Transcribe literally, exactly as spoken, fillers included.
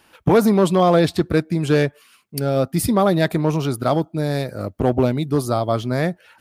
Povedz mi možno ale ešte predtým, že ty si mal aj nejaké možno, že zdravotné problémy, dosť závažné